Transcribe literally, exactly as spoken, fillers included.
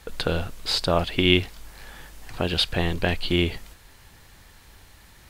to start here, if I just pan back here,